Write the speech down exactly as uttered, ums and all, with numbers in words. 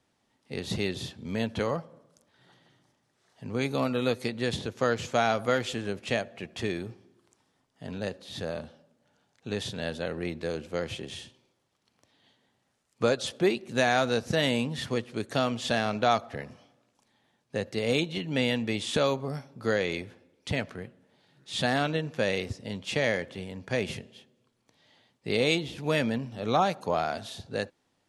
is his mentor. And we're going to look at just the first five verses of chapter two. And let's uh, listen as I read those verses. But speak thou the things which become sound doctrine, that the aged men be sober, grave, temperate, sound in faith, in charity, in patience. The aged women likewise, that